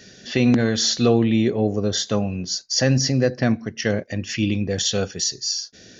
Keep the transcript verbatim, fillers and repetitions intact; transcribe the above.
Fingers slowly over the stones, sensing their temperature and feeling their surfaces.